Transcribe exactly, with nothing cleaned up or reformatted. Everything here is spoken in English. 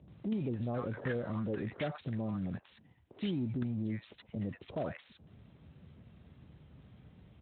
D does not occur on the exact monument, D being used in its place.